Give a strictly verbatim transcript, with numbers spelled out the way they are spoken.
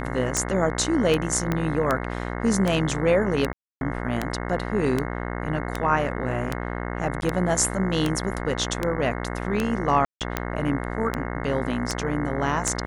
this, there are two ladies in New York whose names rarely appear in print, but who, in a quiet way, have given us the means with which to erect three large and important buildings during the last